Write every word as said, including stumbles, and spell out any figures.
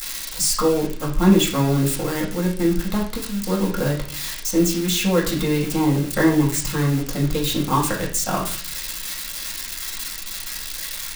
A scold or punish Roland for it would have been productive of little good, since he was sure to do it again the very next time the temptation offered itself.